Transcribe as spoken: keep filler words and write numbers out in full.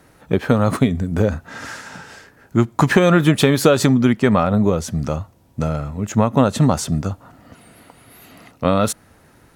표현하고 있는데 그, 그 표현을 좀 재밌어 하시는 분들이 꽤 많은 것 같습니다. 네, 오늘 주말권 아침 맞습니다. 아,